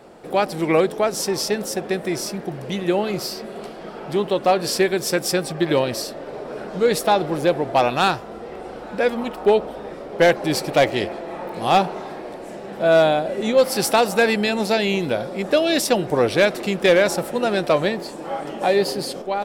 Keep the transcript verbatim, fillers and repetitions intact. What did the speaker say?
quatro vírgula oito, quase seiscentos e setenta e cinco bilhões de um total de cerca de setecentos bilhões. O meu estado, por exemplo, o Paraná, deve muito pouco, perto disso que está aqui. Não é? Uh, e outros estados devem menos ainda. Então esse é um projeto que interessa fundamentalmente a esses quatro